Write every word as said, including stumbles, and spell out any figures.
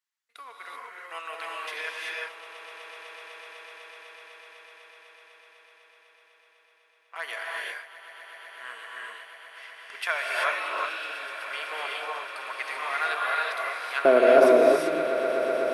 pero no, no tengo mucha idea. Ah, ya, ya. Mm-hmm. Pucha, igual, igual, a mí como, como que tengo ganas de probar esto. La verdad, sí.